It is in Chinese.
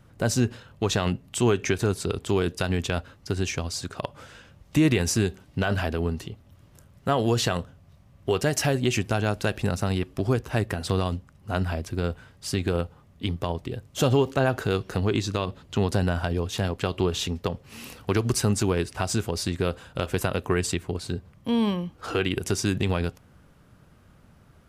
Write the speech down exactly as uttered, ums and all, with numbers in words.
但是我想作为决策者，作为战略家，这是需要思考。第二点是南海的问题。那我想我在猜，也许大家在平常上也不会太感受到南海这个是一个引爆点。虽然说大家可可能会意识到中国在南海有现在有比较多的行动，我就不称之为它是否是一个呃非常 aggressive 或是嗯合理的，这是另外一个。